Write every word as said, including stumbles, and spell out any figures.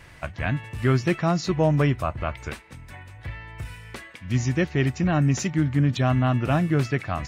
Gözde Kansu bombayı patlattı. Dizide Ferit'in annesi Gülgün'ü canlandıran Gözde Kansu,